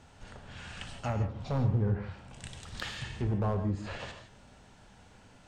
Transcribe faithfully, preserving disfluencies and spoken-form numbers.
Uh, the point here is about this